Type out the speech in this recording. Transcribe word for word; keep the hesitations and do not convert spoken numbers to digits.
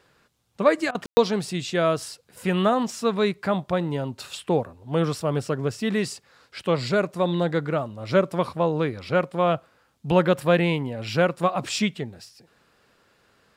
Давайте отложим сейчас финансовый компонент в сторону. Мы уже с вами согласились, что жертва многогранна. Жертва хвалы, жертва благотворения, жертва общительности.